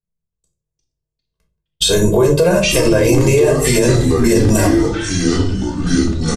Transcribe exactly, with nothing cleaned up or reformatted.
Se encuentra en la India y en Vietnam.